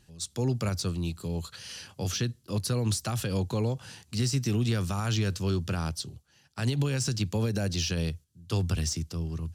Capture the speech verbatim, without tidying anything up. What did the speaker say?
o spolupracovníkoch, o, všet, o celom stave okolo, kde si tí ľudia vážia tvoju prácu. A neboja sa ti povedať, že dobre si to urobil.